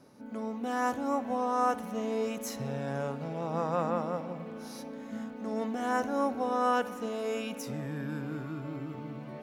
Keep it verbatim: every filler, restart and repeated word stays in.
No matter what they tell us, no matter what they do,